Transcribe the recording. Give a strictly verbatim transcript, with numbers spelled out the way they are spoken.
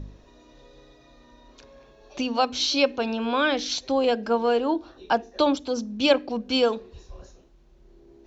Ты вообще понимаешь, что я говорю о том, что Сбер купил?